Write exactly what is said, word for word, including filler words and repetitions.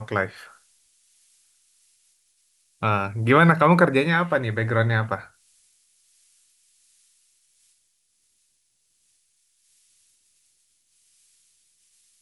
work life. Ah, gimana kamu kerjanya apa nih? Backgroundnya apa?